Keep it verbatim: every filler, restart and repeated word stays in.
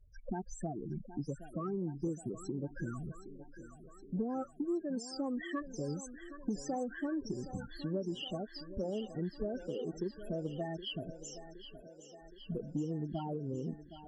Cap selling is a fine business in the town. There are even some hackers who sell hunting packs ready shot, torn and perforated for the bad shots. But the only guy in